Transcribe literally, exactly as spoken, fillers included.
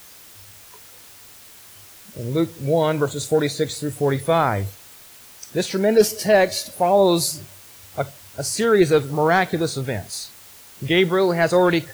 In Luke one, verses forty-six through forty-five. This tremendous text follows a, a series of miraculous events. Gabriel has already